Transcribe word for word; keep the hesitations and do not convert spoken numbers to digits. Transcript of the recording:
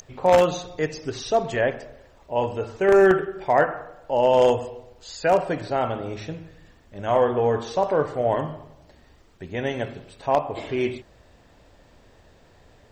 because it's the subject of the third part of self-examination in our Lord's Supper form, beginning at the top of page